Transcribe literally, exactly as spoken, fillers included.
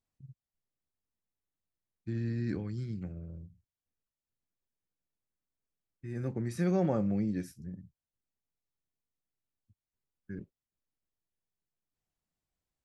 えー、あ、いいなぁ。えー、なんか店構えもいいですね。え